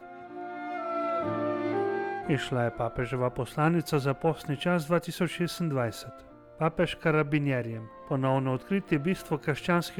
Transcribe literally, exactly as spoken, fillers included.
Išla je papeževa poslanica za postni čas dva tisoč šestindvajset. Papež karabinjerjem. Ponovno odkriti bistvo krščanskih